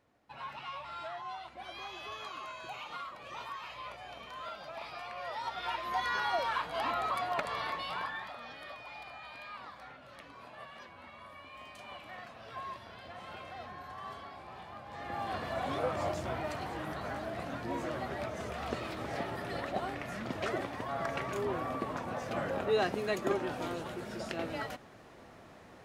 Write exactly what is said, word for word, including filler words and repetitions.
Dude, I think that girl just ran fifty-seven.